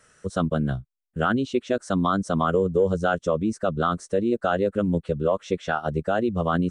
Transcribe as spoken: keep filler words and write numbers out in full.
संपन्न रानी शिक्षक सम्मान समारोह दो हज़ार चौबीस का ब्लॉक स्तरीय कार्यक्रम मुख्य ब्लॉक शिक्षा अधिकारी भवानी